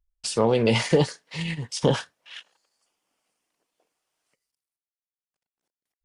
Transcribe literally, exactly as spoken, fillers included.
quindi